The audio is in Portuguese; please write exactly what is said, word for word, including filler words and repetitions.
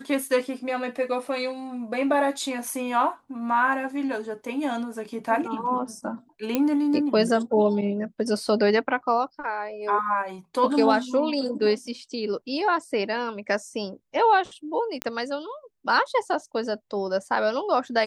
que esse daqui que minha mãe pegou foi um bem baratinho assim, ó. Maravilhoso. Já tem anos aqui, tá lindo. Nossa, Lindo, lindo, que lindo. coisa boa, menina. Pois eu sou doida pra colocar. e Eu, Ai, todo porque eu acho mundo. lindo esse estilo. E a cerâmica, assim, eu acho bonita, mas eu não acho essas coisas todas, sabe? Eu não gosto da